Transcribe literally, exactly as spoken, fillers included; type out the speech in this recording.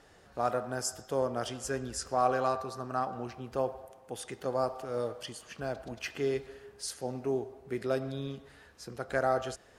Vláda dnes toto nařízení schválila, to znamená, umožní to poskytovat příslušné půjčky z fondu bydlení. Jsem také rád, že